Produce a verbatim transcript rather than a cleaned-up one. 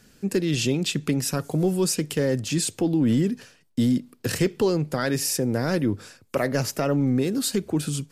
inteligente pensar como você quer despoluir e replantar esse cenário para gastar o menos recursos